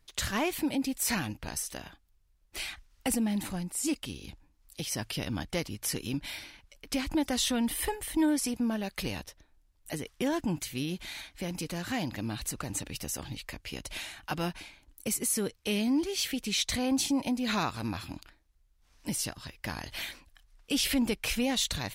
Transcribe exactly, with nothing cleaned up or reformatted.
Streifen in die Zahnpasta. Also mein Freund Siggi, ich sag ja immer Daddy zu ihm, der hat mir das schon fünf nur siebenmal erklärt. Also irgendwie werden die da reingemacht, so ganz habe ich das auch nicht kapiert. Aber es ist so ähnlich wie die Strähnchen in die Haare machen. Ist ja auch egal. Ich finde Querstreifen